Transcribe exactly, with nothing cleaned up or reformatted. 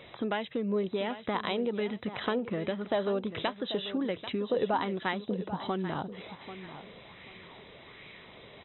Zum Beispiel Molières Der eingebildete Kranke. Das ist ja so die klassische Schullektüre über einen reichen Hypochonder.